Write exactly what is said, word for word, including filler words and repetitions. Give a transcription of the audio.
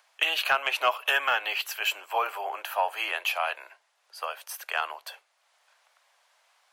Ich kann mich noch immer nicht zwischen Volvo und V W entscheiden, seufzt Gernot.